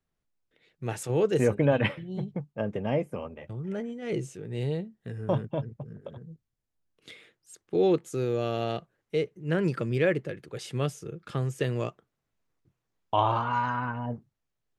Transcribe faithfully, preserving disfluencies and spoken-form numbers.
まあそうです強くなる ね。なんてないですもんね。そんなにないですよね。うん。スポーツは、え、何か見られたりとかします観戦は？ああ、